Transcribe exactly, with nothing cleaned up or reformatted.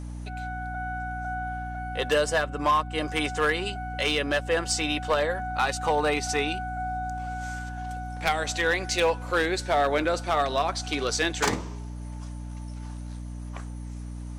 It does have the Mach M P three, A M F M C D player, ice cold A C, power steering, tilt, cruise, power windows, power locks, keyless entry.